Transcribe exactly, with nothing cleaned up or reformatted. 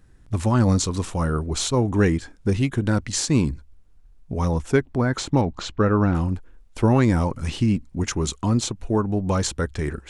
The violence of the fire was so great that he could not be seen, while a thick black smoke spread around, throwing out a heat which was unsupportable by spectators.